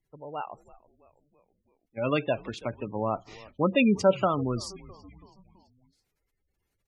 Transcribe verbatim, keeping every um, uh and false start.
wealth. Yeah, I like that perspective a lot. One thing you touched on was